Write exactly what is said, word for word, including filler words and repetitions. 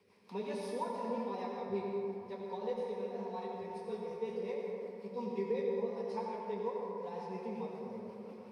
मैं ये सोच नहीं पाया कभी, जब कॉलेज के अंदर हमारे प्रिंसिपल कहते थे कि तुम डिबेट बहुत अच्छा करते हो, राजनीति मत करो।